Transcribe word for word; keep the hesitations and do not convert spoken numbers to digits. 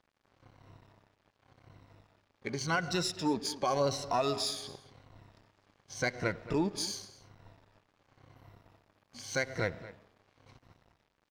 It is not just truths, powers also. Sacred truths, sacred